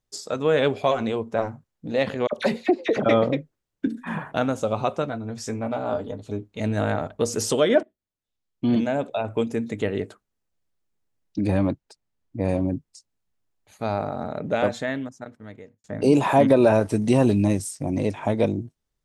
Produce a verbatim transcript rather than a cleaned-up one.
ادويه ايه وحقن ايه وبتاع من الاخر بقى. اه. انا صراحه انا نفسي ان انا يعني في ال- يعني بس الصغير ان امم. انا ابقى كونتنت كريتور. جامد. جامد. فده طب عشان مثلا في مجالي ايه فاهم. الحاجة مم. اللي هتديها للناس؟ يعني ايه الحاجة